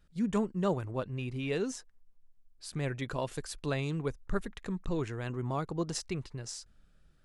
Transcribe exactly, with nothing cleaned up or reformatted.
You don't know in what need he is," Smerdjakov explained with perfect composure and remarkable distinctness.